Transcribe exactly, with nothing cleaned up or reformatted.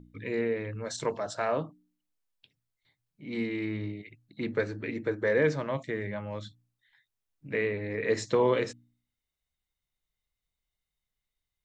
eh, nuestro pasado y, y, pues, y pues ver eso, ¿no? Que digamos, de esto es